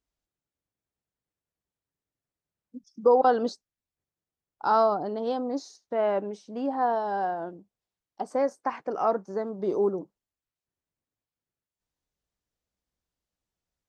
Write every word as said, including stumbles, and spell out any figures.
مش جوّه ال مش آه، إن هي مش مش ليها أساس تحت الأرض زي ما بيقولوا.